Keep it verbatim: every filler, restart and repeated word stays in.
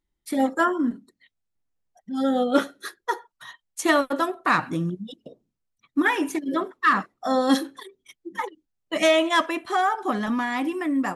เชลต้องเออเชลต้องปรับอย่างนี้ไม่เชลต้องปรับเออตัวเองอะไปเพิ่มผลไม้ที่มันแบบ